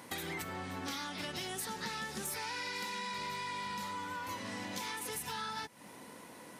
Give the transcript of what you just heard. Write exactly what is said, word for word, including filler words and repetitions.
Agradeço ao Pai do Céu.